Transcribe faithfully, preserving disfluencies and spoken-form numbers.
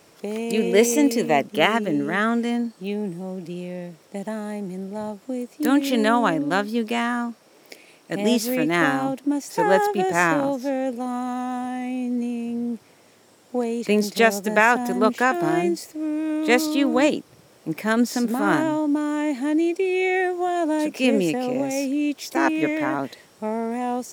Babe, you listen to that Gavin Roundin? You know, dear, that I'm in love with you. Don't you know I love you, gal? At Every least for now. So let's be pals. Things just about to look up, hon. Through. Just you wait, and come some Smile, fun. My honey dear, while I so give me a kiss. Stop your pout. Or else